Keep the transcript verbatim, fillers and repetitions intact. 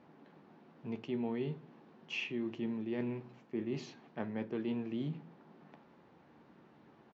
Nicky Moey, Chew Ghim Lian Phyllis and Madeleine Lee.